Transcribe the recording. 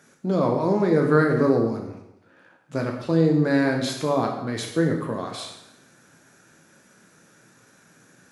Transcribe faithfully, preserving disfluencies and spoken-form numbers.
No, only a very little one, that a plain man's thought may spring across.